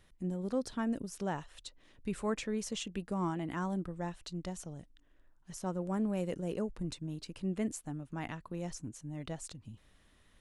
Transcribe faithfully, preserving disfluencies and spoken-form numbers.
In the little time that was left, before Teresa should be gone and Alan bereft and desolate, I saw the one way that lay open to me to convince them of my acquiescence in their destiny.